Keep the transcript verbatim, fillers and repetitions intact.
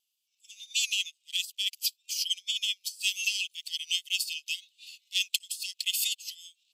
Minim respect și un minim semnal pe care noi vrem să-l dăm pentru sacrificiu